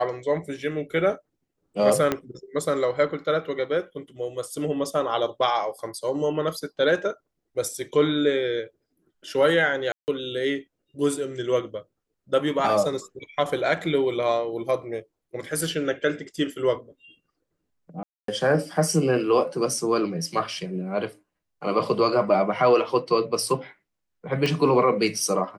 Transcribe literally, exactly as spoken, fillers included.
على نظام في الجيم وكده. اه. مثلا مثلا لو هاكل ثلاث وجبات كنت مقسمهم مثلا على أربعة أو خمسة، هم هم نفس الثلاثة، بس كل شوية يعني آكل إيه جزء من الوجبة. ده بيبقى أحسن اه. الصراحة في الأكل والها- والهضم، وما تحسش إنك أكلت كتير في الوجبة. مش عارف، حاسس ان الوقت بس هو اللي ما يسمحش، يعني عارف. انا باخد وجبه بقى، بحاول اخد وجبه الصبح. ما بحبش اكله بره البيت الصراحه.